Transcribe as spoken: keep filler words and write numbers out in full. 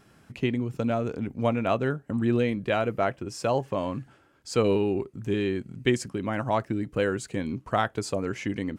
communicating with another, one another and relaying data back to the cell phone. So the basically minor hockey league players can practice on their shooting and